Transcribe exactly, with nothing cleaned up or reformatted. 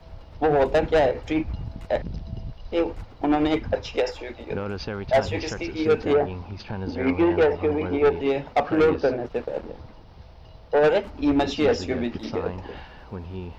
वो होता क्या है, ट्रीट उन्होंने एक अच्छी एसवीओ की होती है। एसवीओ किसकी की होती है, वीडियो की एसवीओ भी की होती है अपलोड करने से पहले, और एक इमेज की एसवीओ भी की होती है।